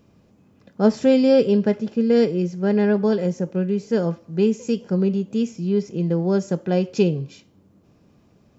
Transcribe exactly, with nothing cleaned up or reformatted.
Australia in particular is vulnerable as a producer of basic commodities used in the world supply chain